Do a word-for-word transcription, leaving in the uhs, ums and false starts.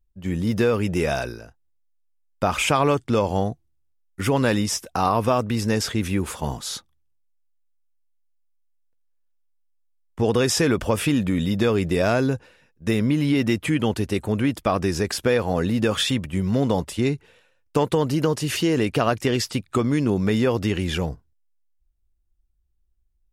du leader idéal par Charlotte Laurent, journaliste à Harvard Business Review France. Pour dresser le profil du leader idéal, des milliers d'études ont été conduites par des experts en leadership du monde entier, tentant d'identifier les caractéristiques communes aux meilleurs dirigeants.